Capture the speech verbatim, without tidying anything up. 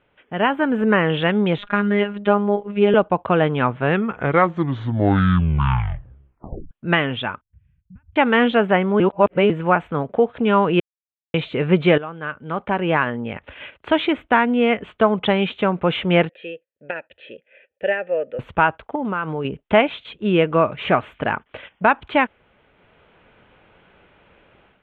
Razem z mężem mieszkamy w domu wielopokoleniowym. Razem z moim męża. Babcia męża zajmuje się z własną kuchnią i jest wydzielona notarialnie. Co się stanie z tą częścią po śmierci babci? Prawo do spadku ma mój teść i jego siostra. Babcia